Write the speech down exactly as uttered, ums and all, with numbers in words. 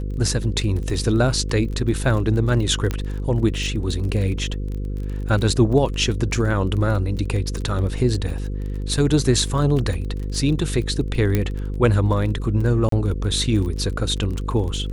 The seventeenth is the last date to be found in the manuscript on which she was engaged. And as the watch of the drowned man indicates the time of his death, so does this final date seem to fix the period when her mind could no longer pursue its accustomed course.